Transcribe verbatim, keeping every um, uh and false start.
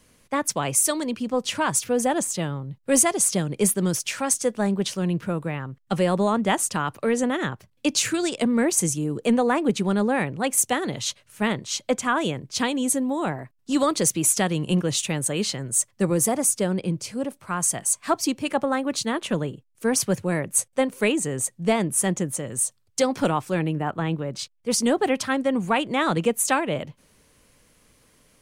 That's why so many people trust Rosetta Stone. Rosetta Stone is the most trusted language learning program, available on desktop or as an app. It truly immerses you in the language you want to learn, like Spanish, French, Italian, Chinese, and more. You won't just be studying English translations. The Rosetta Stone intuitive process helps you pick up a language naturally, first with words, then phrases, then sentences. Don't put off learning that language. There's no better time than right now to get started.